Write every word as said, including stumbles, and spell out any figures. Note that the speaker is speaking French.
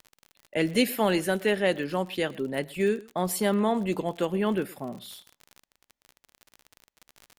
Elle défend les intérêts de Jean-Pierre Donnadieu, ancien membre du Grand Orient de France.